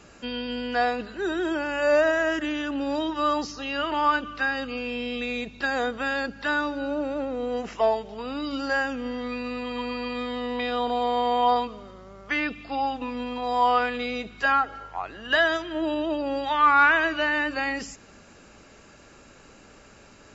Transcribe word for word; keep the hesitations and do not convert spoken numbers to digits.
النَّهَارِ مُبْصِرَةً لِتَبْتَغُوا فَضْلًا مِّن رَّبِّكُمْ وَلِتَعْلَمُوا عَدَدَ